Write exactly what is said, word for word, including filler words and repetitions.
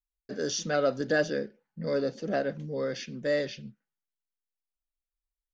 the smell of the desert, nor the threat of Moorish invasion.